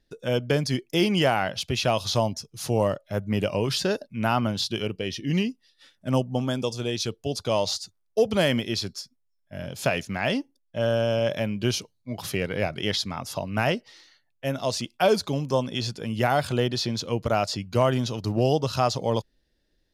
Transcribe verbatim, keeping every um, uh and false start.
uh, bent u één jaar speciaal gezant voor het Midden-Oosten namens de Europese Unie. En op het moment dat we deze podcast opnemen is het uh, vijf mei. Uh, en dus ongeveer ja, de eerste maand van mei. En als die uitkomt, dan is het een jaar geleden sinds operatie Guardians of the Wall, de Gaza-oorlog,